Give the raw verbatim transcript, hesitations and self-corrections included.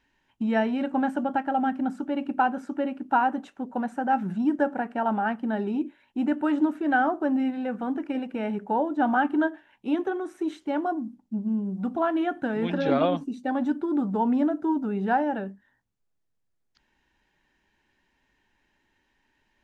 E aí ele começa a botar aquela máquina super equipada, super equipada, tipo, começa a dar vida para aquela máquina ali. E depois, no final, quando ele levanta aquele Q R Code, a máquina entra no sistema hum, do planeta, entra ali no Mundial. sistema de tudo, domina tudo e já era.